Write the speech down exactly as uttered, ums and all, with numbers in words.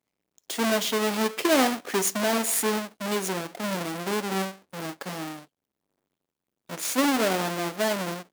Tunasherehekea Krismasi mwezi wa kumi na mbili mwakani. Mfungo wa Ramadhani